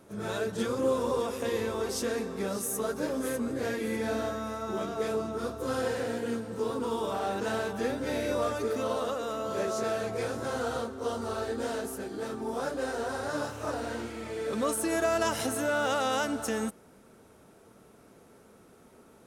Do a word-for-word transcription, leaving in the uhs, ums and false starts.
جروحي وشق الصدر من أيام، والقلب طير انظروا على دمي وكرام، لشاقها الطمع لا سلم ولا حي، مصير الأحزان تنسى